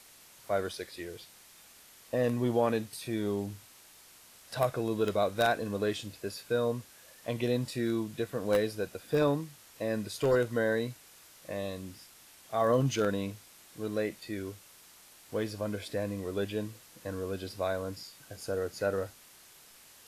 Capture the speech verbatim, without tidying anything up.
five or six years. And we wanted to talk a little bit about that in relation to this film and get into different ways that the film and the story of Mary and our own journey relate to ways of understanding religion and religious violence, et cetera, et cetera.